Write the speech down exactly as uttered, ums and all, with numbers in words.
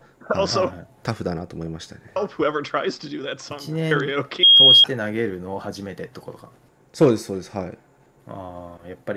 Alsoタフだなと思いましたね。Whoever tries to do that song karaoke 通して投げるのを初めてってことか。そうですそうです、はい。ああ、やっぱり